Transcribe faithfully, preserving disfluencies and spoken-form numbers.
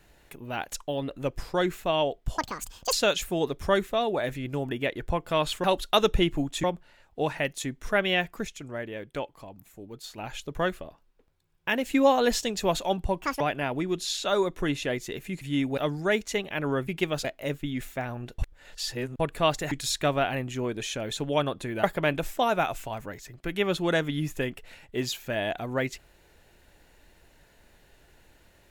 that on the Profile Podcast. Just search for the Profile wherever you normally get your podcasts from. Helps other people to, or head to premierchristianradio.com forward slash the Profile. And if you are listening to us on podcast right now, we would so appreciate it if you could view a rating and a review. Give us wherever you found the podcast to discover and enjoy the show. So why not do that? I recommend a five out of five rating, but give us whatever you think is fair. A rating.